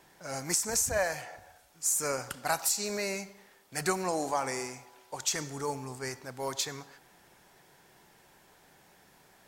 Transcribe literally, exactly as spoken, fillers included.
My jsme se s bratřími nedomlouvali, o čem budou mluvit, nebo o čem